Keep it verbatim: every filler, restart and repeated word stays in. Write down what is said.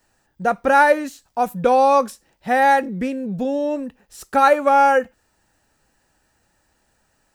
The price of dogs had been boomed skyward.